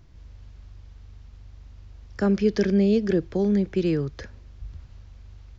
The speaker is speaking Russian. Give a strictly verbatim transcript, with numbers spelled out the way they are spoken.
компьютерные игры полный период